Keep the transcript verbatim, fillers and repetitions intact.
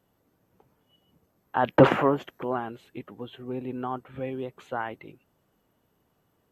At the first glance it was really not very exciting.